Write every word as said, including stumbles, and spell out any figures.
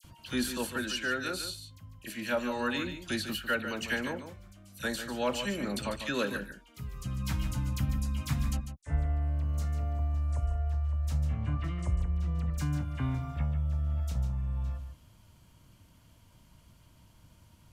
Please feel free to share this. If you haven't already, please subscribe to my channel. Thanks for watching, and I'll talk to you later.